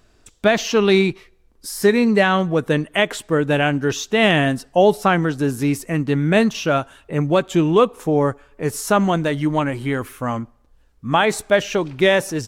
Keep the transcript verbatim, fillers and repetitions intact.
especially sitting down with an expert that understands Alzheimer's disease and dementia and what to look for is someone that you want to hear from. My special guest is